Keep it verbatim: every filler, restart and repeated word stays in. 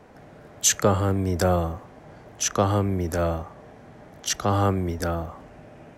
축하합니다. 축하합니다. 축하합니다.